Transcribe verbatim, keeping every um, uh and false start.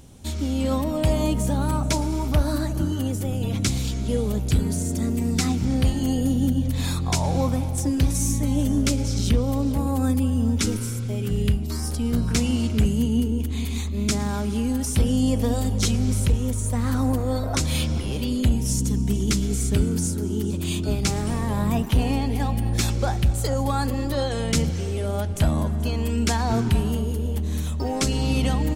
Your legs are over easy. You're toasting lightly. All that's missing is your morning kiss that used to greet me. Now you see the juice is sour. It used to be so sweet, and I can't help but to wonder if you're talking about me. We don't